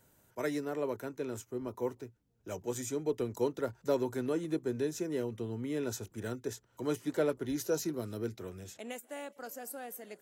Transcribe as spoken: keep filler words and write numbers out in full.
Para llenar la vacante en la Suprema Corte, la oposición votó en contra, dado que no hay independencia ni autonomía en las aspirantes, como explica la periodista Silvana Beltrones. En este proceso de selección